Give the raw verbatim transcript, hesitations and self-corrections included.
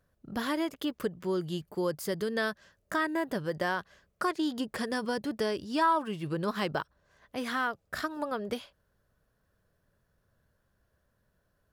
ꯚꯥꯔꯠꯀꯤ ꯐꯨꯠꯕꯣꯜꯒꯤ ꯀꯣꯆ ꯑꯗꯨꯅ ꯀꯥꯟꯅꯗꯕꯗ ꯀꯔꯤꯒꯤ ꯈꯠꯅꯕ ꯑꯗꯨꯗ ꯌꯥꯎꯔꯨꯔꯤꯕꯅꯣ ꯍꯥꯏꯕ ꯑꯩꯍꯥꯛ ꯈꯪꯕ ꯉꯝꯗꯦ ꯫